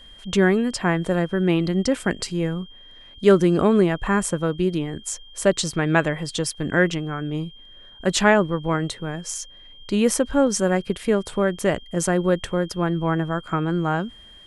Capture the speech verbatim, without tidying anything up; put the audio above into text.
during the time that I've remained indifferent to you, yielding only a passive obedience, such as my mother has just been urging on me, a child were born to us, do you suppose that I could feel towards it as I would towards one born of our common love?